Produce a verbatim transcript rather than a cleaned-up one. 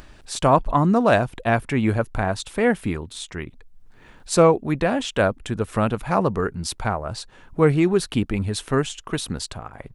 Stop on the left after you have passed Fairfield Street. So we dashed up to the front of Halliburton's palace, where he was keeping his first Christmastide.